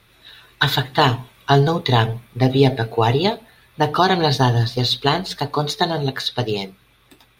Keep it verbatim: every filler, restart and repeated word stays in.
Afectar el nou tram de via pecuària d'acord amb les dades i els plans que consten en l'expedient.